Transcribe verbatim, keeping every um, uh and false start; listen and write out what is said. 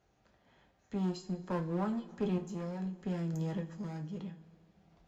песню погони переделали пионеры в лагере.